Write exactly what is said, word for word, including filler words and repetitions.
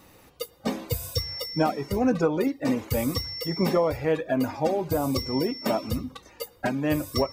Now, if you want to delete anything, you can go ahead and hold down the delete button, and then what